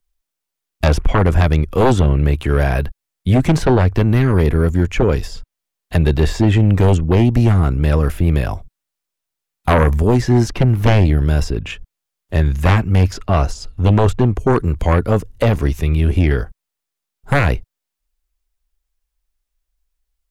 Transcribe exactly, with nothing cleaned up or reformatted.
As part of having Ozone make your ad, you can select a narrator of your choice, and the decision goes way beyond male or female. Our voices convey your message, and that makes us the most important part of everything you hear. Hi,